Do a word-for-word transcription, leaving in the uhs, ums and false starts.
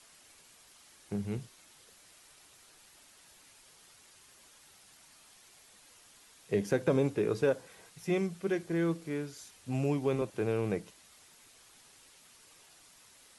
Mhm. Exactamente, o sea, siempre creo que es muy bueno tener un equipo.